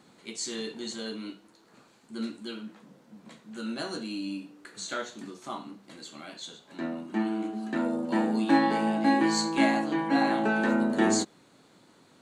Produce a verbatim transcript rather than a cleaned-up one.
it's a there's a the the the melody starts with the thumb in this one, right? It says, oh, oh, you ladies gather round.